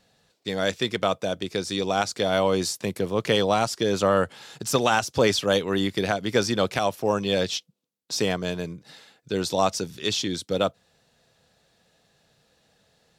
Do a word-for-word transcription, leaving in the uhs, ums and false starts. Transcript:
You know, I think about that because the Alaska, I always think of, okay, Alaska is our, it's the last place, right, where you could have, because, you know, California salmon and there's lots of issues, but up